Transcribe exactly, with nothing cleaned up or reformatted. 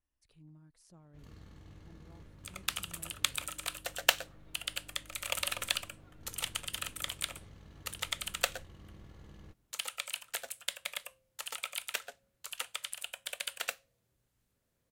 King Mark, sorry, and